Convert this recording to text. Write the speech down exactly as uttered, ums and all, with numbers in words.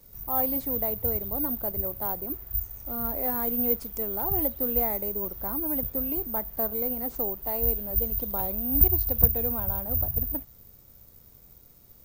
Oil ചൂടായിട്ട് വരുമ്പോൾ നമുക്കതിലോട്ട് ആദ്യം അരിഞ്ഞു വെച്ചിട്ടുള്ള വെളുത്തുള്ളി ആഡ് ചെയ്ത് കൊടുക്കാം. വെളുത്തുള്ളി ബട്ടറിൽ ഇങ്ങനെ സോട്ടായി വരുന്നത് എനിക്ക് ഭയങ്കര ഇഷ്ടപ്പെട്ടൊരു മണമാണ്.